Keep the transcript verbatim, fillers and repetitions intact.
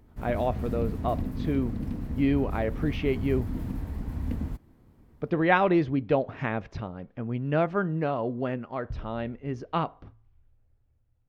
I offer those up to you. I appreciate you. But the reality is we don't have time, and we never know when our time is up.